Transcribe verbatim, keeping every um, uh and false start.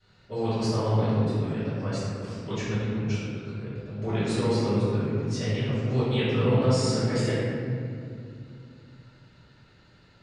Вот, в основном это вот типа это пластиков. Почему я не думаю, что это какая-то там более взрослая аудитория пенсионеров. Вот, нет, у нас костяк.